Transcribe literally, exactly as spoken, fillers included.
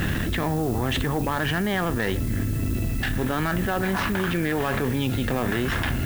Oh, acho que roubaram a janela, velho. Vou dar uma analisada nesse vídeo meu lá que eu vim aqui aquela vez.